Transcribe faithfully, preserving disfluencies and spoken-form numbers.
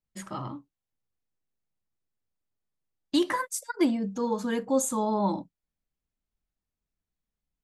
ですか？いい感じなんで言うと、それこそ、